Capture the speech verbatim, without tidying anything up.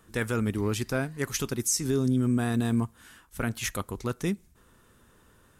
To je velmi důležité, jakožto tady civilním jménem Františka Kotlety.